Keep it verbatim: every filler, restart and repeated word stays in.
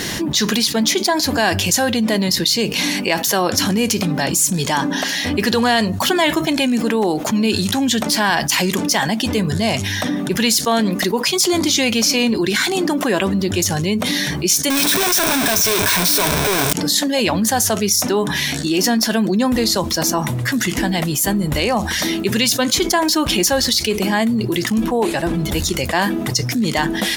주 브리스번 출장소가 개서 열린다는 소식 앞서 전해드린 바 있습니다. 그동안 코로나십구 팬데믹으로 국내 이동조차 자유롭지 않았기 때문에 브리스번 그리고 퀸즐랜드주에 계신 우리 한인 동포 여러분들께서는 시드니 총영사관까지 갈 수 없고 또 순회 영사 서비스도 예전처럼 운영될 수 없어서 큰 불편함이 있었는데요. 이 브리스번 출장소 개설 소식에 대한 우리 동포 여러분들의 기대가 아주 큽니다.